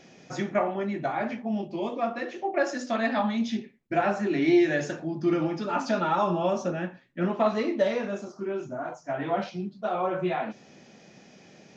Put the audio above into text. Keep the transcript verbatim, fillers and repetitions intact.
para a humanidade como um todo, até tipo para essa história realmente brasileira, essa cultura muito nacional nossa, né? Eu não fazia ideia dessas curiosidades, cara. Eu acho muito da hora viajar.